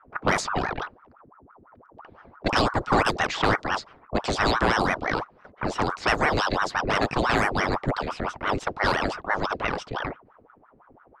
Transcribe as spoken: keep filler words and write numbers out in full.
This we have reported that Sharpless, which is owned by Orwell, has held several levels with medical marijuana producers and suppliers over the past year.